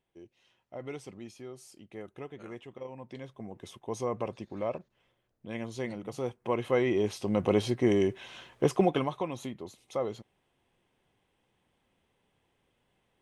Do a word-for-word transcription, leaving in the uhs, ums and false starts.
eh, hay varios servicios y que creo que de Claro. hecho cada uno tiene como que su cosa particular. En, no sé, en el Ujú. caso de Spotify, esto me parece que es como que el más conocido, ¿sabes?